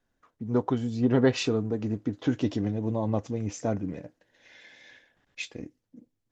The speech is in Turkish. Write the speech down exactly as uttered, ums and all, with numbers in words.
bin dokuz yüz yirmi beş yılında gidip bir Türk hekimine bunu anlatmayı isterdim yani. İşte